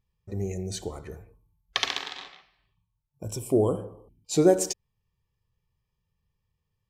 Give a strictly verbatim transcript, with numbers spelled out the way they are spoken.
me in the squadron. That's a four. So that's